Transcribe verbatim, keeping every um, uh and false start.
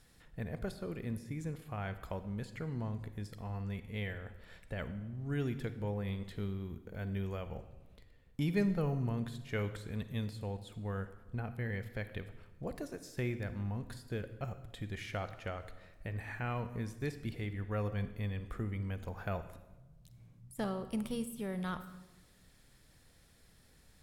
An episode in season five called Mister Monk is on the air that really took bullying to a new level. Even though Monk's jokes and insults were not very effective, what does it say that Monk stood up to the shock jock, and how is this behavior relevant in improving mental health? So, in case you're not